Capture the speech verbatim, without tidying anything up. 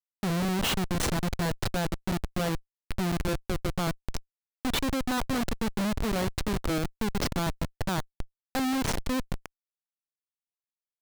emotions and had tried to manipulate between both of the hearts, and she did not want to manipulate people who was not in touch, and Miss